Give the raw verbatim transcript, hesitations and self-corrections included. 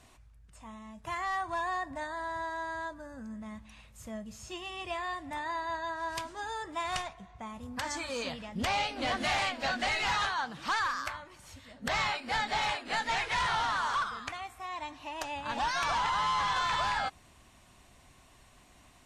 차가워 너무나 속이 시려 너무나 이빨이 너무 시려 냉면 냉면 냉면 하 냉면 냉면 냉면 날 사랑해